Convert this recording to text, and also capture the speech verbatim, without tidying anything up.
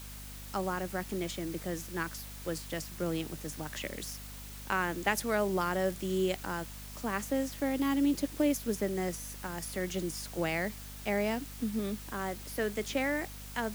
a lot of recognition because Knox was just brilliant with his lectures. Um, that's where a lot of the uh, classes for anatomy took place, was in this uh, Surgeon Square area. Mm-hmm. Uh, so the chair of